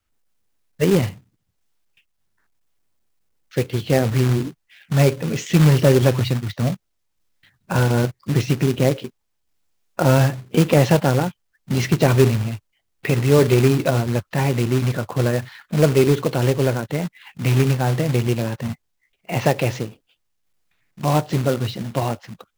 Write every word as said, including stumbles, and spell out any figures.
सही है. फिर ठीक है, अभी मैं एकदम इससे मिलता जुलता क्वेश्चन पूछता हूँ. बेसिकली क्या है कि अ, एक ऐसा ताला जिसकी चाबी नहीं है, फिर भी वो डेली लगता है, डेली निकाल खोला जा मतलब डेली उसको ताले को लगाते हैं, डेली निकालते हैं, डेली लगाते हैं. ऐसा कैसे? बहुत सिंपल क्वेश्चन है, बहुत सिंपल.